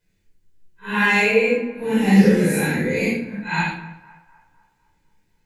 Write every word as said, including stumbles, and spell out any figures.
I one hundred percent agree with that.